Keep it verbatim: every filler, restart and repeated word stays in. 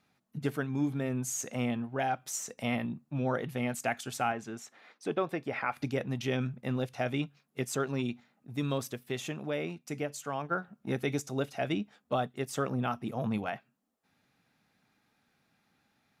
different movements and reps and more advanced exercises. So don't think you have to get in the gym and lift heavy. It's certainly the most efficient way to get stronger, I think, is to lift heavy, but it's certainly not the only way.